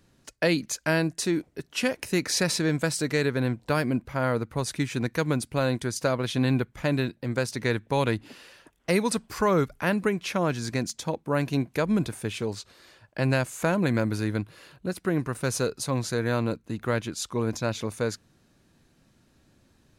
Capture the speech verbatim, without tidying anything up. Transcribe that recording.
Eight, and to check the excessive investigative and indictment power of the prosecution, the government's planning to establish an independent investigative body able to probe and bring charges against top-ranking government officials and their family members even. Let's bring in Professor Song Se-ryun at the Graduate School of International Affairs.